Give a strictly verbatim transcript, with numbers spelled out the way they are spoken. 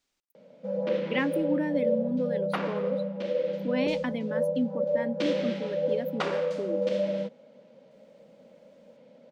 Gran figura del mundo de los toros, fue además importante y controvertida figura pública.